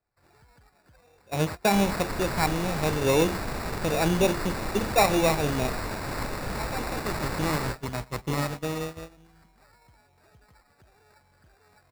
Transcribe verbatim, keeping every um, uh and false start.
हंसता है सबके सामने हर रोज, पर अंदर से टूटा हुआ है मैं। सपना